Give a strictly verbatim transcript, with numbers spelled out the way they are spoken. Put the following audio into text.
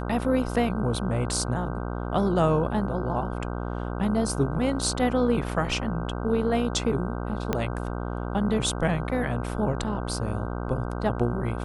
Everything was made snug, alow and aloft, and as the wind steadily freshened, we lay to, at length, under springer and foretopsail, both double reefed.